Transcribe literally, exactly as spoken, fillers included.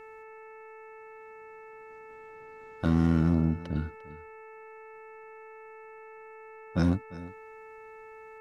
Ah, tá. Ah,